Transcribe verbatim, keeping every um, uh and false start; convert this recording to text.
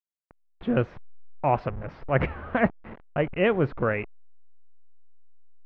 just awesomeness. Like, like it was great.